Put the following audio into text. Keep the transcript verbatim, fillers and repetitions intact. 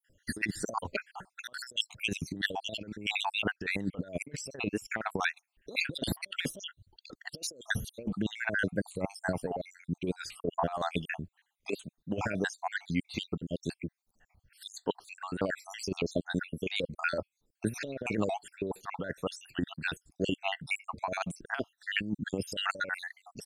This kind of like, we'll have this on YouTube with the message. Supposed to know our classes or something like that. But this is kind of like an old school throwback for us to do this late night pods. And we'll start